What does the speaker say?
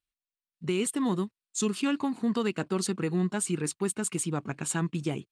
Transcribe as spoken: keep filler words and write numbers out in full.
De este modo, surgió el conjunto de catorce preguntas y respuestas que Sivaprakasam Pillai,